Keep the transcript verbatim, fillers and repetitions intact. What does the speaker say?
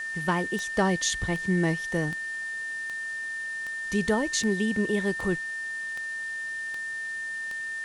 weil ich Deutsch sprechen möchte. Die Deutschen lieben ihre Kultur.